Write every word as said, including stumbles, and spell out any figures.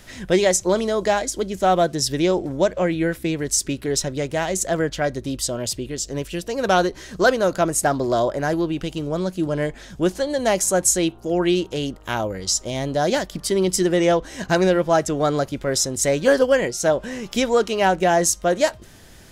But you guys, let me know, guys, what you thought about this video. What are your favorite speakers? Have you guys ever tried the Deep Sonar speakers? And if you're thinking about it, let me know in the comments down below, and I will be picking one lucky winner within the next, let's say, forty-eight hours. And uh, yeah, keep tuning into the video. I'm gonna reply to one lucky person, say you're the winner. So keep looking out, guys. But yeah.